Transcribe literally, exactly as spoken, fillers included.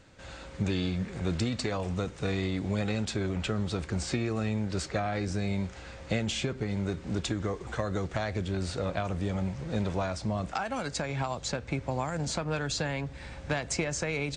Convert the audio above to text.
The, the detail that they went into in terms of concealing, disguising, and shipping the, the two go, cargo packages uh, out of Yemen end of last month. I don't have to tell you how upset people are, and some that are saying that T S A agents